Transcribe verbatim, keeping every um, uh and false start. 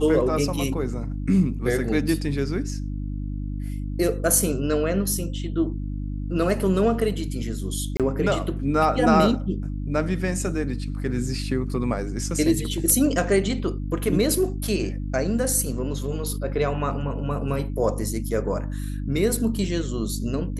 perguntar alguém só uma que coisa. Você acredita pergunte. em Jesus? Eu, assim, não é no sentido. Não é que eu não acredito em Jesus. Eu Não, acredito na, na, piamente na vivência dele, tipo, que ele existiu e tudo mais. Isso que ele assim, existe. Sim, acredito, porque mesmo que, ainda assim, vamos, vamos criar uma, uma, uma, uma hipótese aqui agora. Mesmo que Jesus não